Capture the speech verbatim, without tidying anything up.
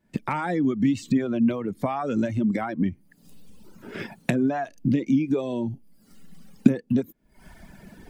I would be still and know the Father, let him guide me. And let the ego, the, the